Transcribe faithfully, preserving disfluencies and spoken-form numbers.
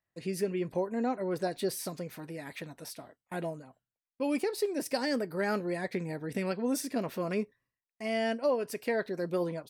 he's going to be important or not, or was that just something for the action at the start? I don't know. But we kept seeing this guy on the ground reacting to everything, like, well, this is kind of funny. And, oh, it's a character they're building up.